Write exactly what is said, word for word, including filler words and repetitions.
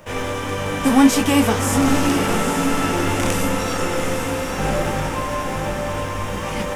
The one she gave us.